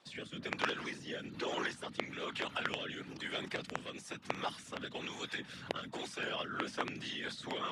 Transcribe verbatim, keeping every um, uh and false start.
Sur ce thème de la Louisiane, dans les starting blocks, elle aura lieu du vingt-quatre au vingt-sept mars avec en nouveauté un concert le samedi soir.